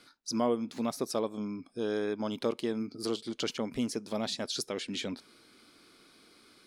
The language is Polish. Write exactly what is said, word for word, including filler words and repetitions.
z małym dwunastocalowym monitorkiem z rozdzielczością pięćset dwanaście na trzysta osiemdziesiąt.